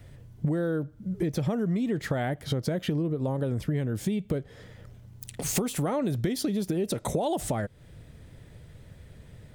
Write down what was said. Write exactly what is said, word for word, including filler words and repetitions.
where it's a hundred meter track, so it's actually a little bit longer than three hundred feet, but first round is basically just, it's a qualifier.